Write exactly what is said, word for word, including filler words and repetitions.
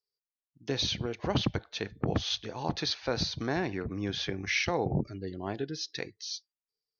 This retrospective was the artist's first major museum show in the United States.